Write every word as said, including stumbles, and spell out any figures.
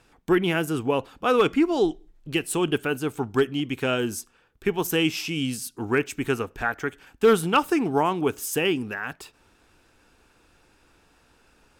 Britney has as well. By the way, people get so defensive for Britney because people say she's rich because of Patrick. There's nothing wrong with saying that.